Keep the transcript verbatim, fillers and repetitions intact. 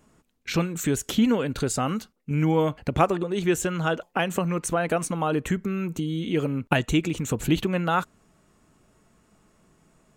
schon fürs Kino interessant. Nur der Patrick und ich, wir sind halt einfach nur zwei ganz normale Typen, die ihren alltäglichen Verpflichtungen nach